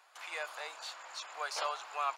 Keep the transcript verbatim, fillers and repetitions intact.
P F H, it's your boy Soulja Boy.